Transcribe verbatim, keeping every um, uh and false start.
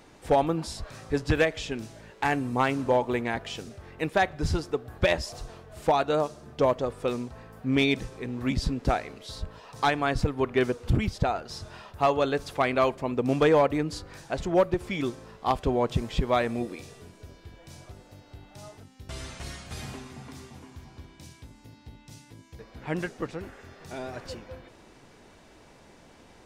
performance, his direction, and mind-boggling action. In fact, this is the best father-daughter film made in recent times. I myself would give it three stars. However, let's find out from the Mumbai audience as to what they feel after watching Shivaya movie. one hundred percent uh, अच्छी